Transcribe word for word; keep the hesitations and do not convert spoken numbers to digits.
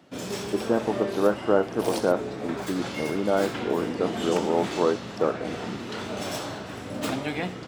Examples of direct drive turbochargers include Marine Ice or industrial Rolls-Royce Dart engines.